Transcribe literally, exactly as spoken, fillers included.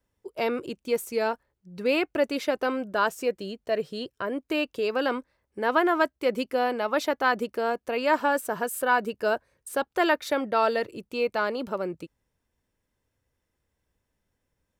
M इत्यस्य द्वे प्रतिशतं दास्यति तर्हि अन्ते केवलं नवनवत्यधिक नवशताधिक त्रयःसहस्राधिक सप्तलक्षं डालर् इत्येतानि भवन्ति।